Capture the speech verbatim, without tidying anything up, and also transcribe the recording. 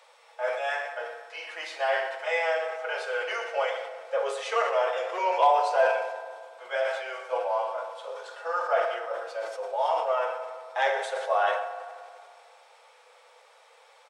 and then a decrease in aggregate demand put us at a new point that was the short run, and boom, all of a sudden, we went to the long run. So this curve right here represents the long run aggregate supply.